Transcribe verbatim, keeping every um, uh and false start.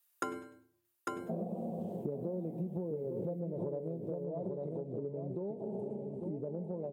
y a todo el equipo del plan de mejoramiento que complementó, y también por la